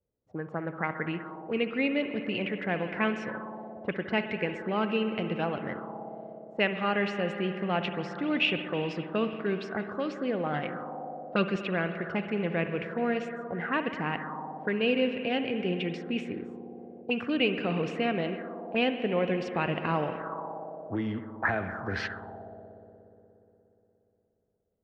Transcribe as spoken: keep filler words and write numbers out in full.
on the property in agreement with the Intertribal Council to protect against logging and development. Sam Hodder says the ecological stewardship goals of both groups are closely aligned, focused around protecting the redwood forests and habitat for native and endangered species, including coho salmon and the northern spotted owl. We have this